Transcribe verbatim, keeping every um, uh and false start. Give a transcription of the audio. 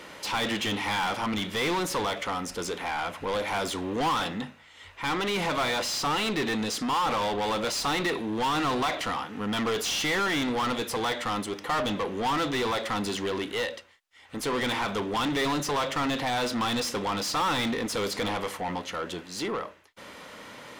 hydrogen have? How many valence electrons does it have? Well, it has one. How many have I assigned it in this model? Well, I've assigned it one electron. Remember, it's sharing one of its electrons with carbon, but one of the electrons is really it. And so we're going to have the one valence electron it has minus the one assigned, and so it's going to have a formal charge of zero.